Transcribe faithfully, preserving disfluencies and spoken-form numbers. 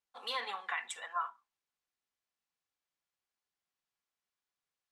面那种感觉呢？